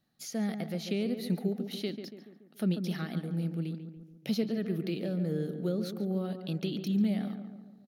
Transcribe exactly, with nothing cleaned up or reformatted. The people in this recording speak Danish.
viser, at hver sjette synkopepatient formentlig har en lungeemboli. Patienter, der blev vurderet med well-score, en del dimer